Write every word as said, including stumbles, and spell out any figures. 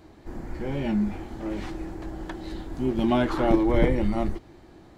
Okay, and I move the mics out of the way and not